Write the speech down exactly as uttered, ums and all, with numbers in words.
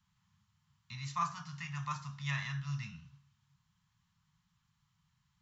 It is faster to take the bus to P I L Building.